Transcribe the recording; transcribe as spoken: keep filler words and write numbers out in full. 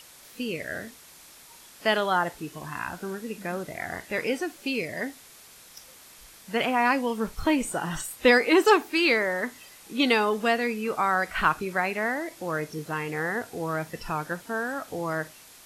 fear that a lot of people have, and we're going to go there. There is a fear that A I will replace us. There is a fear, you know, whether you are a copywriter or a designer or a photographer or